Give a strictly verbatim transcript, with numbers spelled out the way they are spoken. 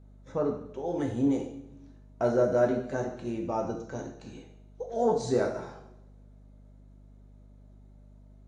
फिर दो महीने अज़ादारी करके इबादत करके बहुत ज़्यादा